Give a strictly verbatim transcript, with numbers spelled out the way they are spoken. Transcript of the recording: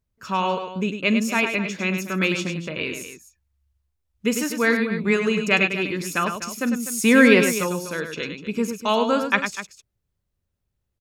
call the insight and transformation phase. This is where you really dedicate yourself to some serious soul searching, because all those extra